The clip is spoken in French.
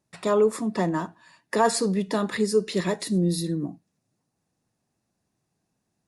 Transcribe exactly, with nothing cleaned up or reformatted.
Carlo Fontana grâce au butin pris aux pirates musulmans.